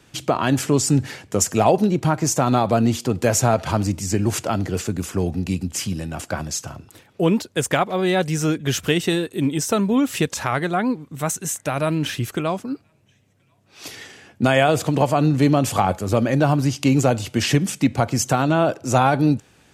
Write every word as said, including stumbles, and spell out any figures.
beeinflussen. Das glauben die Pakistaner aber nicht und deshalb haben sie diese Luftangriffe geflogen gegen Ziele in Afghanistan. Und es gab aber ja diese Gespräche in Istanbul, vier Tage lang. Was ist da dann schiefgelaufen? Naja, es kommt drauf an, wen man fragt. Also am Ende haben sich gegenseitig beschimpft. Die Pakistaner sagen,